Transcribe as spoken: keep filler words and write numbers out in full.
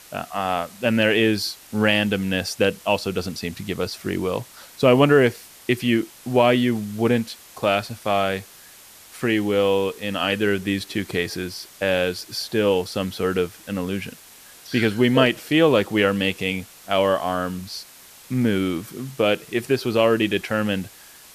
uh, and there is randomness that also doesn't seem to give us free will. So I wonder if, if you why you wouldn't classify free will in either of these two cases as still some sort of an illusion. Because we might feel like we are making our arms move, but if this was already determined